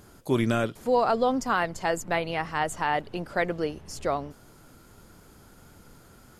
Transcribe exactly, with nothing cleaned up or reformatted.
கூறினார். For a long time, Tasmania has had incredibly strong